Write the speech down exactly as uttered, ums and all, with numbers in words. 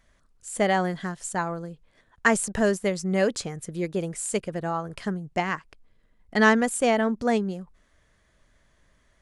said Ellen half sourly. "I suppose there's no chance of your getting sick of it all and coming back. And I must say I don't blame you."